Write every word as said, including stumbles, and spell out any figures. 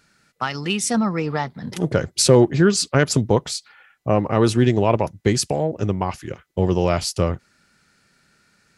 by Lisa Marie Redmond. Okay, so here's, I have some books. Um, I was reading a lot about baseball and the mafia over the last uh,